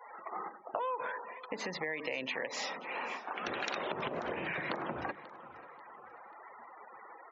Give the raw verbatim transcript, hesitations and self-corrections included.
Oh, this is very dangerous.